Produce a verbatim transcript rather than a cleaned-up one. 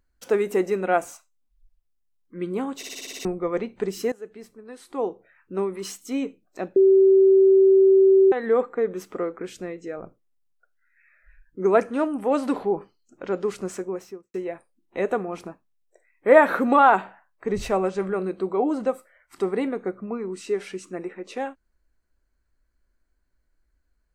что ведь один раз. Меня очень уговорить присесть за письменный стол, но увести от легкое беспроигрышное дело. «Глотнем воздуху», — радушно согласился я. «Это можно». «Эх, ма!» — кричал оживленный Тугоуздов, в то время как мы, усевшись на лихача,